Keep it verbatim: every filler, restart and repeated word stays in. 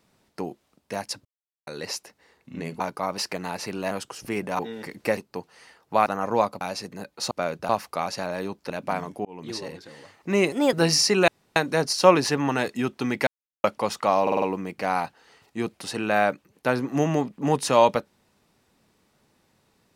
vittu, tiedätkö, p***listä. Mm. Niin kuin kaaviskenää silleen joskus video mm. kehittu vaatana ruokapää ja sitten ne pöytä hafkaa siellä ja juttelee päivän kuulumisiin. Niin, niin, tai siis silleen, tiedätkö, se oli semmonen juttu, mikä ei ole koskaan ollut mikään juttu silleen, tai mun, mut se on opettanut